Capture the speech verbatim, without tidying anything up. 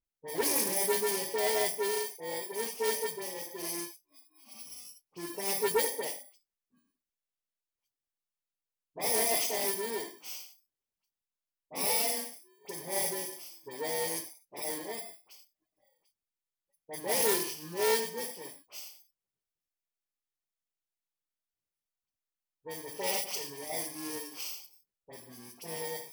And we didn't have any authority or any capability to contradict that. My last five years, I can have it the way I want it. And that is no different than the thoughts and the ideas of the eternal